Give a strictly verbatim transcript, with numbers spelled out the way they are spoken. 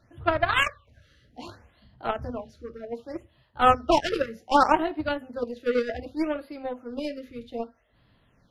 Subscribe that. Uh, I don't know what that was, please. Um, but anyways, uh, I hope you guys enjoyed this video, and if you want to see more from me in the future,